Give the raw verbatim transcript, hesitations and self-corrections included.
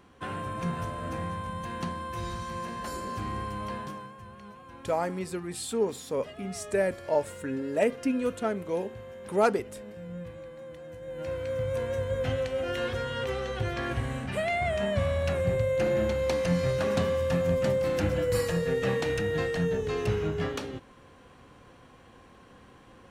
Time is a resource, so instead of letting your time go, grab it.